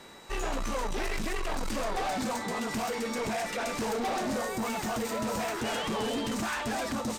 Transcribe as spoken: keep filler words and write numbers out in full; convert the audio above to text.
on the floor, get it, get it on the floor. You don't wanna party, then your ass gotta go. You don't wanna party, then your ass gotta go. You ride like a